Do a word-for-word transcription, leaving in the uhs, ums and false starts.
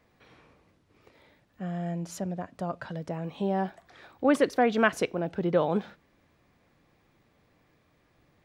And some of that dark colour down here. Always looks very dramatic when I put it on.